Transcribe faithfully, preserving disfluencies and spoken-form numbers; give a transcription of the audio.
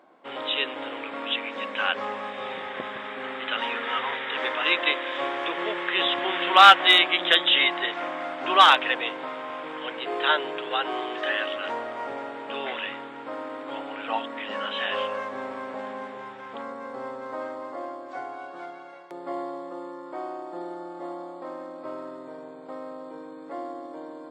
Centro la musica in Italia. Italia una notte mi parete due bocche sconsolate che chiaggete, due lacrime ogni tanto vanno in terra, d'ore come le rocche della serra.